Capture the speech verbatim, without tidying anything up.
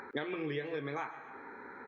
งั้นมึงเลี้ยงเลยไหมล่ะ